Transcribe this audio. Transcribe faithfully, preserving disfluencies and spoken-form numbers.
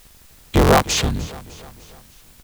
Eruption.